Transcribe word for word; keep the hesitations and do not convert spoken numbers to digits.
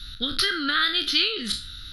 What a man it is!